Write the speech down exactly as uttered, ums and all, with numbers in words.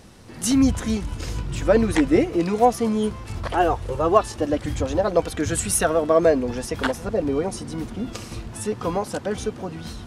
Dimitri, tu vas nous aider et nous renseigner. Alors, on va voir si tu as de la culture générale. Non, parce que je suis serveur barman, donc je sais comment ça s'appelle. Mais voyons si Dimitri sait comment s'appelle ce produit.